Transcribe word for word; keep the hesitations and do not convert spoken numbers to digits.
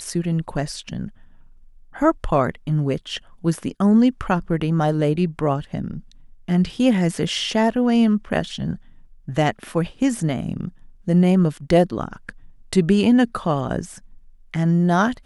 suit in question, her part in which was the only property my lady brought him, and he has a shadowy impression that for his name, the name of Dedlock, to be in a cause, and not